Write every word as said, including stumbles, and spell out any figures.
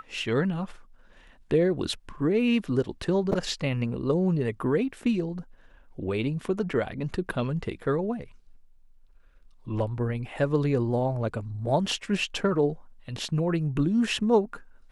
Sure enough, there was brave little Tilda standing alone in a great field, waiting for the dragon to come and take her away. Lumbering heavily along like a monstrous turtle and snorting blue smoke,